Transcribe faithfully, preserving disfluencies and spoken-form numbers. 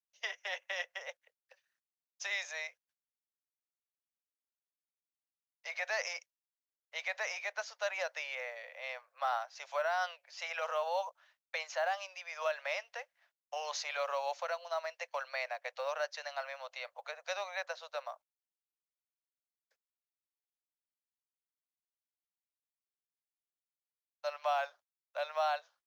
Sí, sí. ¿Y qué te, y, y qué te, y qué te asustaría a ti eh, eh, más? Si fueran, si los robots pensaran individualmente o si los robots fueran una mente colmena, que todos reaccionen al mismo tiempo. ¿Qué, qué tú crees que te asusta más? Normal, normal.